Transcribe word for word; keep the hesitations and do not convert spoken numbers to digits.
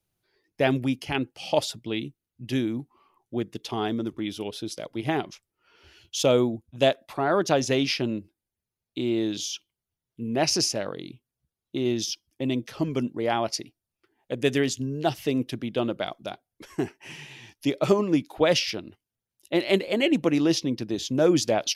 than we can possibly do with the time and the resources that we have. So that prioritization is necessary is an incumbent reality. That there is nothing to be done about that. The only question, and, and, and anybody listening to this knows that's